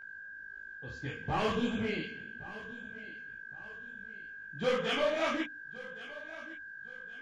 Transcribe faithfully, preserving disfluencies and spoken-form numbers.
उसके बावजूद भी बावजूद भी बावजूद भी जो डेमोग्राफी जो डेमोग्राफी